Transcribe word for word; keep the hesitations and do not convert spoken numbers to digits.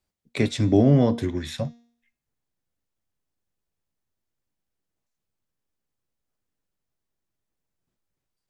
걔 지금 뭐뭐 들고 있어?